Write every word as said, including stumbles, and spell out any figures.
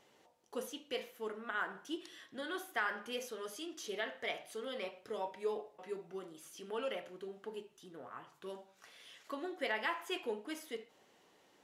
così performanti, nonostante, sono sincera, il prezzo non è proprio, proprio buonissimo, lo reputo un pochettino alto. Comunque ragazze, con questo è